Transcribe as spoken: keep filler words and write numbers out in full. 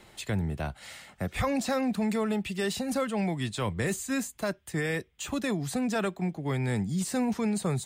시간입니다. 평창 동계올림픽의 신설 종목이죠. 매스 스타트의 초대 우승자를 꿈꾸고 있는 이승훈 선수